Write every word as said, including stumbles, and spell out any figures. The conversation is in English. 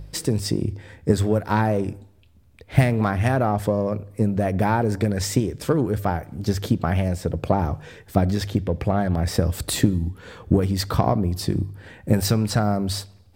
Consistency is what I hang my hat off on, in that God is going to see it through if I just keep my hands to the plow, if I just keep applying myself to what he's called me to. And sometimes